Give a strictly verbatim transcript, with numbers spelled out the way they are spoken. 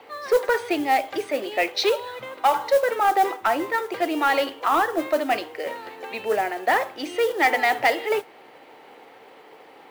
super singer இசை நிகழ்ச்சி October மாதம் ஐந்தாம் திகதி மாலை ஆறு முப்பது மணிக்கு விபுலானந்தா இசை நடன பல்கலை